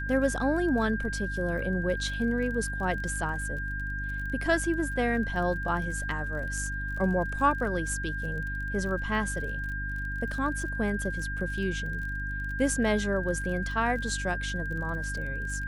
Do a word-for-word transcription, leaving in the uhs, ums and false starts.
There was only one particular in which Henry was quite decisive, because he was there impelled by his avarice, or more properly speaking, his rapacity, the consequence of his profusion. This measure was the entire destruction of the monasteries.